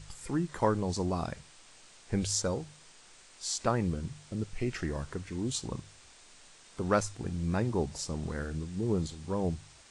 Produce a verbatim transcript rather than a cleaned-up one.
three cardinals alive, himself, Steinman, and the Patriarch of Jerusalem. The rest lay mangled somewhere in the ruins of Rome,